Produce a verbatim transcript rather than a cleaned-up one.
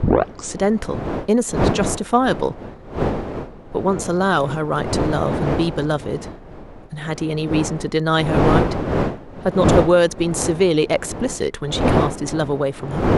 accidental, innocent, justifiable. But once allow her right to love and be beloved, and had he any reason to deny her right? Had not her words been severely explicit when she cast his love away from her?